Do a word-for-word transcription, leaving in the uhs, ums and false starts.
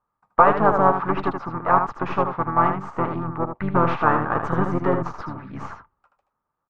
Balthasar flüchtet zum Erzbischof von Mainz, der ihm Burg Bieberstein als Residenz zuwies.